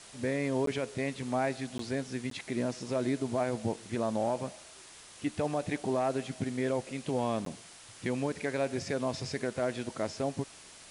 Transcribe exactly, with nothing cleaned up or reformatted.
Bem, hoje atende mais de duzentas e vinte crianças ali do bairro Vila Nova, que estão matriculadas de primeiro ao quinto ano. Tenho muito que agradecer a nossa secretária de Educação por